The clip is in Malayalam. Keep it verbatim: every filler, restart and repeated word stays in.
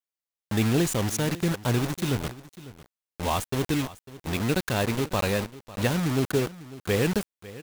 നിങ്ങളെ സംസാരിക്കാൻ അനുവദിച്ചില്ലെന്ന്. വാസ്തവത്തിൽ നിങ്ങളുടെ കാര്യങ്ങൾ പറയാൻ ഞാൻ നിങ്ങൾക്ക് വേണ്ട